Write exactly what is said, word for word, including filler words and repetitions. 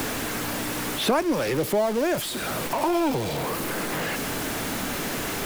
Suddenly, the fog lifts. Oh!